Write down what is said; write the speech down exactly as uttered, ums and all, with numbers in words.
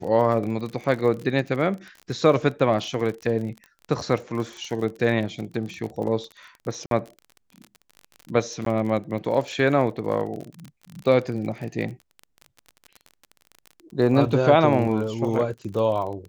اه مدته حاجة والدنيا تمام، تتصرف انت مع الشغل التاني، تخسر فلوس في الشغل التاني عشان تمشي وخلاص. بس ما بس ما ما, ما تقفش هنا وتبقى ضاعت من الناحيتين، لان انتوا ضيعت فعلا ما و- مضيتوش في حاجة. ووقتي ضاع